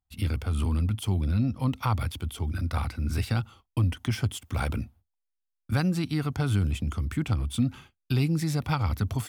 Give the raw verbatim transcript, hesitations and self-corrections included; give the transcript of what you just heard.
ihre personenbezogenen und arbeitsbezogenen Daten sicher und geschützt bleiben. Wenn Sie Ihre persönlichen Computer nutzen, legen Sie separate Profile